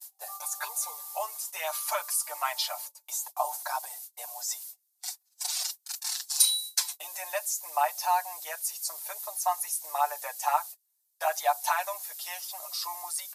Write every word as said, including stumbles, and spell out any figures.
des Einzelnen und der Volksgemeinschaft ist Aufgabe der Musik. In den letzten Maitagen jährt sich zum fünfundzwanzigsten Male der Tag, da die Abteilung für Kirchen- und Schulmusik